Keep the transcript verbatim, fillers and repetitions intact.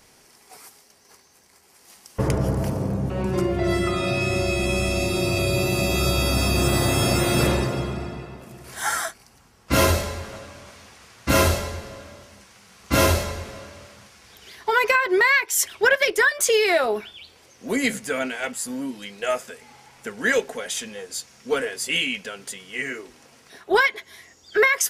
What have they done to you? We've done absolutely nothing. The real question is, what has he done to you? What? Max,